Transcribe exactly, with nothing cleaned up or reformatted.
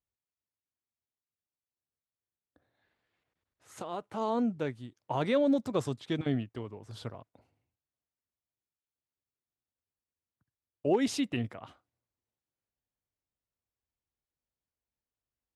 サーターアンダギー。揚げ物とかそっち系の意味ってこと？そしたら。美味しいって意味か。